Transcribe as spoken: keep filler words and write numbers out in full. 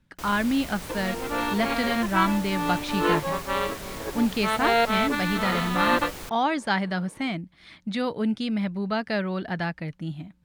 Army अफसर lieutenant Ramdev Bakshi का है। उनके साथ हैं वहीदा रहमान और जाहिदा हुसैन, जो उनकी महबूबा का रोल अदा करती हैं।